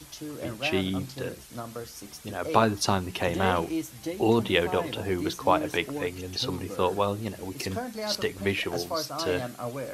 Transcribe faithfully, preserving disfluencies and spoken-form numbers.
achieved, and you know, by the time they came out, audio Doctor Who was quite a big thing, and somebody thought, well, you know, we can stick visuals to